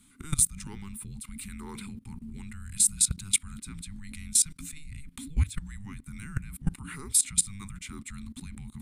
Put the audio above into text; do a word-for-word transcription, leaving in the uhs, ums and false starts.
As the drama unfolds, we cannot help but wonder, is this a desperate attempt to regain sympathy, a ploy to rewrite the narrative, or perhaps just another chapter in the playbook of